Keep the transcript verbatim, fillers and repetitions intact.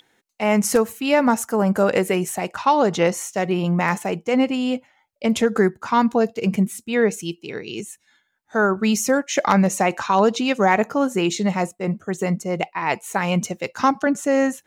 And Sofia Moskalenko is a psychologist studying mass identity, intergroup conflict, and conspiracy theories. Her research on the psychology of radicalization has been presented at scientific conferences,